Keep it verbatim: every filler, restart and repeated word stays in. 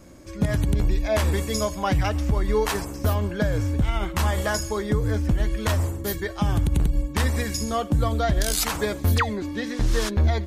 The air. Beating of my heart for you is soundless. Uh, my life for you is reckless, baby. Uh. This is not longer healthy, babe. This is an act.